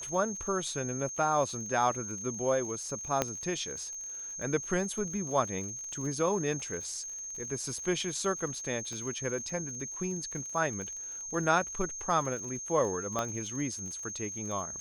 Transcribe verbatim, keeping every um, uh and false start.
One person in a thousand doubted that the boy was supposititious, and the prince would be wanting, to his own interests, if the suspicious circumstances which had attended the queen's confinement were not put prominently forward among his reasons for taking arms.